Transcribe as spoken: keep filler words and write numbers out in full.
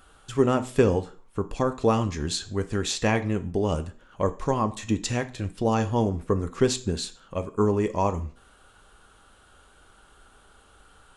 were not filled, for park loungers with their stagnant blood are prompt to detect and fly home from the crispness of early autumn.